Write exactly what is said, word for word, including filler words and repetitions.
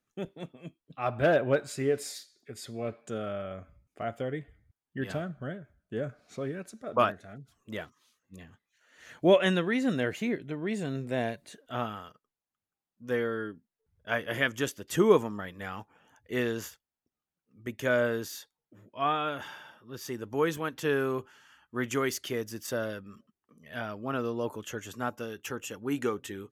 I bet. What? See, it's it's what uh, five thirty your yeah. time, right? Yeah. So yeah, it's about dinner time. Yeah, yeah. Well, and the reason they're here, the reason that uh, they're, I, I have just the two of them right now, is because uh, let's see, the boys went to Rejoice Kids. It's a uh, one of the local churches, not the church that we go to,